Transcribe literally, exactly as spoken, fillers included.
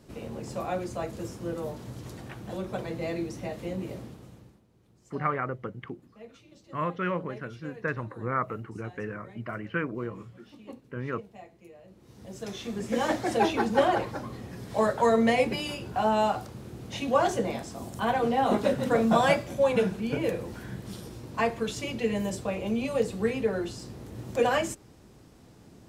family. So I was like this little, I looked like my daddy was half Indian. 葡萄牙的本土，然后最后回程是再从葡萄牙本土再飞到意大利，所以我有等于有。And so she was not, so she was nutty, or or maybe uh, she was an asshole. I don't know, but from my point of view, I perceived it in this way. And you as readers, when I